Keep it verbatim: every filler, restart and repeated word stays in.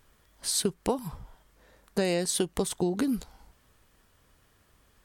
suppa. Det er Suppaskogen.